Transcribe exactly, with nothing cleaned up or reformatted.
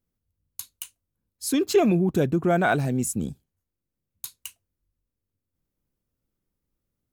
Sun ce mu huta duk ranar Alhamis ne.